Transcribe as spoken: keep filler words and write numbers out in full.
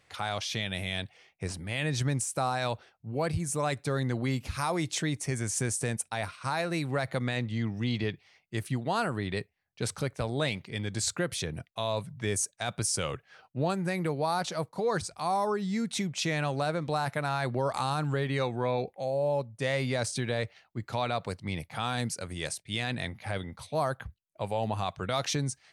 Kyle Shanahan, his management style, what he's like during the week, how he treats his assistants. I highly recommend you read it. If you want to read it, just click the link in the description of this episode. One thing to watch, of course, our YouTube channel, Levin Black and I were on Radio Row all day yesterday. We caught up with Mina Kimes of E S P N and Kevin Clark of Omaha Productions.